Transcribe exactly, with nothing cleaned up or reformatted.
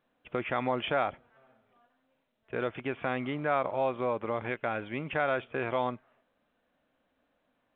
تا کمالشهر. ترافیک سنگین در آزاد راه قزوین کرج تهران